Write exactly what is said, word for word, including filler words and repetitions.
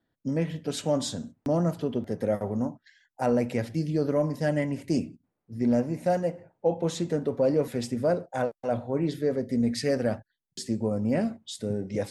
μέχρι το Σφόνσεν. Μόνο αυτό το τετράγωνο, αλλά και αυτοί οι δύο δρόμοι θα είναι ανοιχτοί. Δηλαδή θα είναι όπως ήταν το παλιό φεστιβάλ, αλλά χωρίς βέβαια την εξέδρα στη γωνία, στο